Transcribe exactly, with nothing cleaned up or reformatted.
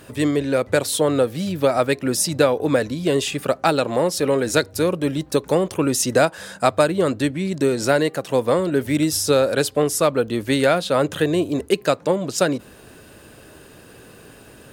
vingt mille personnes vivent avec le sida au Mali, un chiffre alarmant selon les acteurs de lutte contre le sida. À Paris, en début des années quatre-vingt, le virus responsable du V I H a entraîné une hécatombe sanitaire.